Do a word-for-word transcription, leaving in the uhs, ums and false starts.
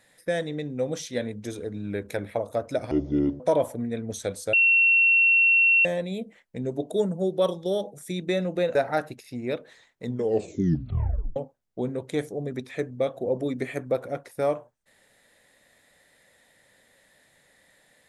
الثاني منه مش يعني الجزء ال- كالحلقات، لا هذا طرف من المسلسل. الثاني انه بكون هو برضه في بينه وبين نزاعات كثير، انه اخوه، وانه كيف امي بتحبك وابوي بحبك اكثر.